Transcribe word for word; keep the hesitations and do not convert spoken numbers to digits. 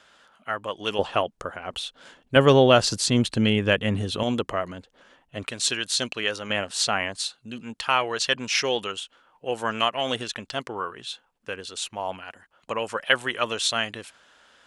are but little help, perhaps. Nevertheless, it seems to me that in his own department, and considered simply as a man of science, Newton towers head and shoulders over not only his contemporaries, that is a small matter, but over every other scientific